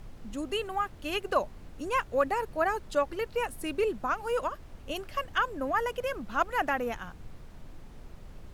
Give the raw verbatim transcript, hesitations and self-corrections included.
ᱡᱩᱫᱤ ᱱᱚᱶᱟ ᱠᱮᱠ ᱫᱚ ᱤᱧᱟᱹᱜ ᱚᱰᱟᱨ ᱠᱚᱨᱟᱣ ᱪᱚᱠᱞᱮᱴ ᱨᱮᱭᱟᱜ ᱥᱤᱵᱤᱞ ᱵᱟᱝ ᱦᱩᱭᱩᱜᱼᱟ, ᱮᱱᱠᱷᱟᱱ ᱟᱢ ᱱᱚᱶᱟ ᱞᱟᱹᱜᱤᱫ ᱮᱢ ᱵᱷᱟᱵᱽᱱᱟ ᱫᱟᱲᱮᱭᱟᱜᱼᱟ ᱾